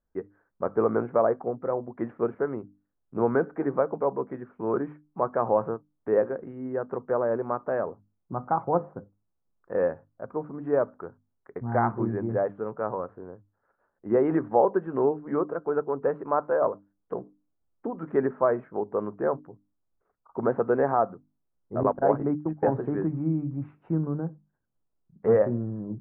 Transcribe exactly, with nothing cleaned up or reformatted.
Mas pelo menos vai lá e compra um buquê de flores pra mim. No momento que ele vai comprar o buquê de flores, uma carroça pega e atropela ela e mata ela. Uma carroça? É, é porque é um filme de época. É ah, carros, entendi. Entre aspas, eram carroças, né? E aí ele volta de novo e outra coisa acontece e mata ela. Então, tudo que ele faz voltando no tempo começa dando errado. Ele ela traz meio que um conceito de destino, né? É. Assim...